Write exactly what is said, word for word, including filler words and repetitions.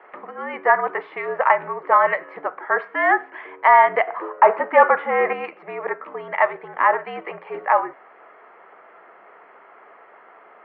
completely done with the shoes. I moved on to the purses, and I took the opportunity to be able to clean everything out of these in case I was